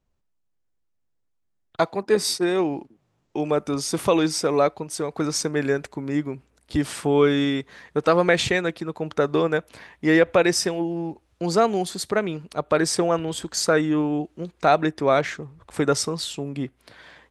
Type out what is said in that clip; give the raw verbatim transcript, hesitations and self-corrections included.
Aconteceu, o Matheus, você falou isso do celular, aconteceu uma coisa semelhante comigo, que foi, eu tava mexendo aqui no computador, né? E aí apareceu um- uns anúncios pra mim. Apareceu um anúncio que saiu um tablet, eu acho, que foi da Samsung.